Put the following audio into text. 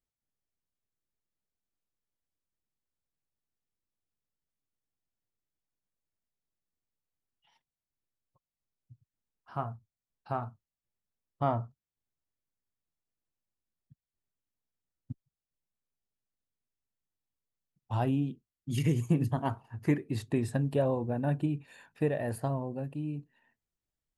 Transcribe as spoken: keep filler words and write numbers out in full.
हाँ हाँ हाँ भाई ये ना, फिर स्टेशन क्या होगा ना कि फिर ऐसा होगा कि